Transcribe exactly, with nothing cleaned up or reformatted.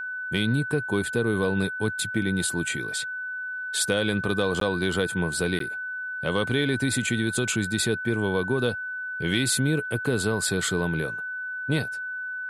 И никакой второй волны оттепели не случилось. Сталин продолжал лежать в мавзолее. А в апреле тысяча девятьсот шестьдесят первого года весь мир оказался ошеломлен. Нет,